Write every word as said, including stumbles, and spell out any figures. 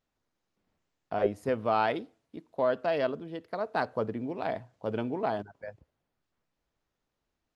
Aí você vai e corta ela do jeito que ela tá, quadrangular, quadrangular, né?